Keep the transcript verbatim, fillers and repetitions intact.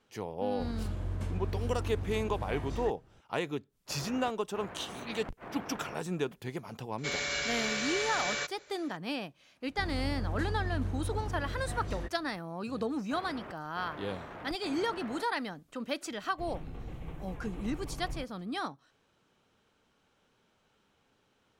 음. 뭐 동그랗게 패인 거 말고도 아예 그 지진 난 것처럼 길게 쭉쭉 갈라진 데도 되게 많다고 합니다. 네, 이유야 어쨌든 간에 일단은 얼른 얼른 보수공사를 하는 수밖에 없잖아요. 이거 너무 위험하니까. 예. 만약에 인력이 모자라면 좀 배치를 하고 어, 그 일부 지자체에서는요.